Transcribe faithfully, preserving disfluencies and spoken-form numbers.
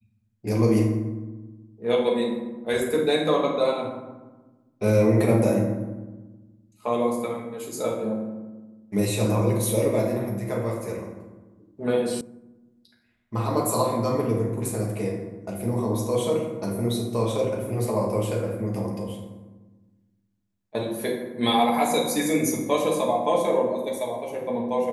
يلا بينا. يلا بينا. عايز تبدأ انت ولا أبدأ انا؟ آه ممكن ابدا انا. خلاص تمام ماشي، اسألني يلا. ماشي، يلا هقول لك السؤال وبعدين هديك اربع اختيارات. ماشي. محمد صلاح انضم لليفربول سنه كام؟ ألفين وخمستاشر، ألفين وستاشر، ألفين وسبعتاشر، ألفين وتمنتاشر. الف... ما على حسب سيزون ستاشر سبعتاشر ولا قصدك سبعتاشر تمنتاشر؟